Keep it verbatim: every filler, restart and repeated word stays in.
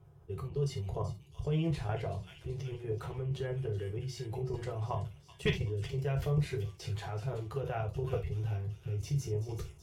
有更多情况，欢迎查找并订阅 Common Gender 的微信公众账号。具体的添加方式，请查看各大播客平台每期节目的